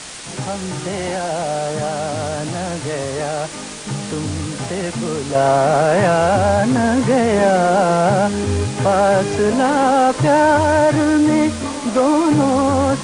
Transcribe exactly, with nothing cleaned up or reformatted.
हमसे आया न गया, तुमसे बुलाया न गया, फासला प्यार में दोनों